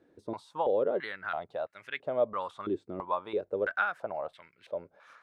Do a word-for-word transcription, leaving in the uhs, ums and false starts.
som svarar i den här enkäten. För det kan vara bra som lyssnare att bara veta vad det är för några som, som